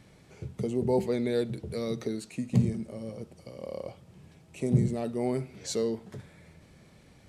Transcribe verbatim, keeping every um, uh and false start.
Because we're both in there because uh, Kiki and uh, uh, Kenny's not going. So